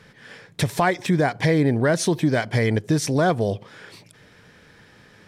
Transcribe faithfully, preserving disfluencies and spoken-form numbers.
to fight through that pain and wrestle through that pain at this level,